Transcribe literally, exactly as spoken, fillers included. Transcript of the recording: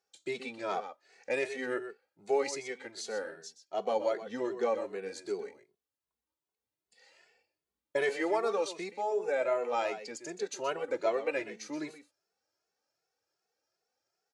speaking up, and if you're voicing your concerns about what your government is doing. And if you're one of those people that are like just intertwined with the government and you truly